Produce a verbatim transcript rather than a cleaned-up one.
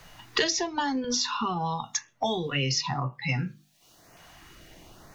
Does a man's heart always help him?